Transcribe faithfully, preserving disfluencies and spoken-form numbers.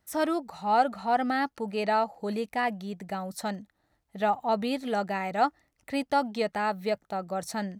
मानिसहरू घर घरमा पुगेर होलीका गीत गाउँछन् र अबिर लगाएर कृतज्ञता व्यक्त गर्छन्।